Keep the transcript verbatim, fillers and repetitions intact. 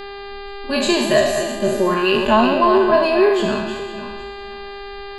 Which is this, the forty-eight dollar one or the original?